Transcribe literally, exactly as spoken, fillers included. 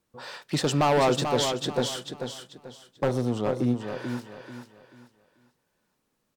Piszesz mało, ale czytasz, czytasz, czytasz, czytasz bardzo dużo. I